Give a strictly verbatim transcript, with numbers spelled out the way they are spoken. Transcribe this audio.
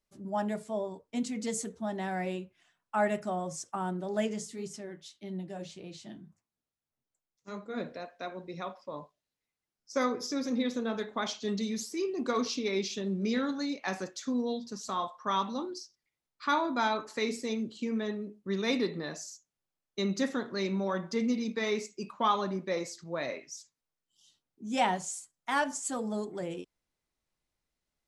wonderful interdisciplinary articles on the latest research in negotiation. Oh, good. That, that will be helpful. So, Susan, here's another question. Do you see negotiation merely as a tool to solve problems? How about facing human relatedness in differently, more dignity-based, equality-based ways? Yes, absolutely.